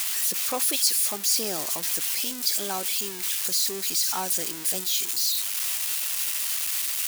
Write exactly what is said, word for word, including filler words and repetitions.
The profits from sale of the pins allowed him to pursue his other inventions.